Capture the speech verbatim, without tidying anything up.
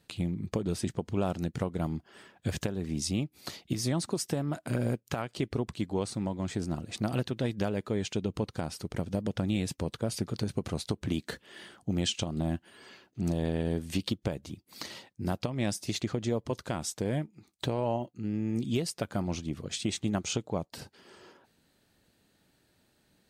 dosyć popularny program w telewizji i w związku z tym takie próbki głosu mogą się znaleźć. No ale tutaj daleko jeszcze do podcastu, prawda? Bo to nie jest podcast, tylko to jest po prostu plik umieszczony w Wikipedii. Natomiast jeśli chodzi o podcasty, to jest taka możliwość. Jeśli na przykład